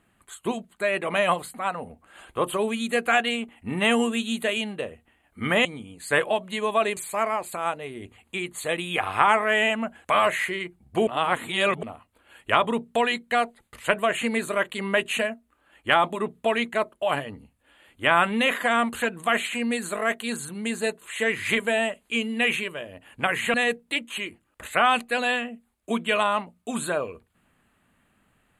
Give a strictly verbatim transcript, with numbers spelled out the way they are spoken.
Vstupte do mého stanu. To, co uvidíte tady, neuvidíte jinde. Mení se obdivovali v Sarasánii i celý harém Paši Buachjelbuna. Já budu polikat před vašimi zraky meče, já budu polikat oheň. Já nechám před vašimi zraky zmizet vše živé i neživé, na žádné tyči. Přátelé, udělám uzel.